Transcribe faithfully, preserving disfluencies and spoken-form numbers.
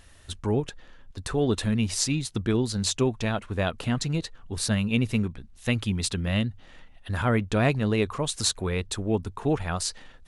was brought, the tall attorney seized the bills and stalked out without counting it or saying anything but "Thank you, Mister Man," and hurried diagonally across the square toward the courthouse,